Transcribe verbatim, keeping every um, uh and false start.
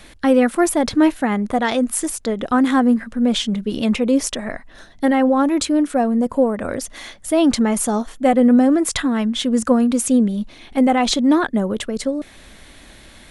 I therefore said to my friend that I insisted on having her permission to be introduced to her, and I wandered to and fro in the corridors, saying to myself that in a moment's time she was going to see me, and that I should not know which way to look.